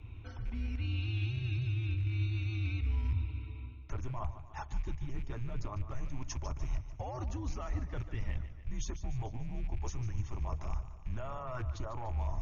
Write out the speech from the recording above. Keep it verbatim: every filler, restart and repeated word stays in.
तर्जुमा हकीकत यह है कि अल्लाह जानता है जो वो छुपाते हैं और जो जाहिर करते हैं। बेशक वो मगलूबों को पसंद नहीं फरमाता। ला जरमा